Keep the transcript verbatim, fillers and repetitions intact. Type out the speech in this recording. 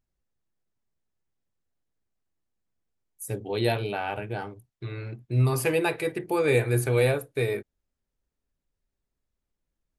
Cebolla larga. Mm, no sé bien a qué tipo de, de cebollas te...